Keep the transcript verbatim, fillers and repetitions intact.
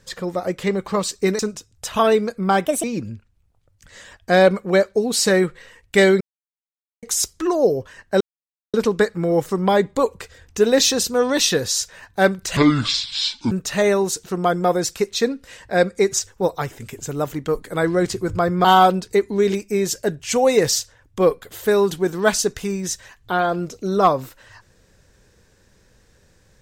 article that I came across in Time magazine. Um, we're also going to explore a little bit more from my book, Delicious Mauritius, um, Tastes and Tales from My Mother's Kitchen. Um, it's, well, I think it's a lovely book, and I wrote it with my mum, and it really is a joyous book filled with recipes and love.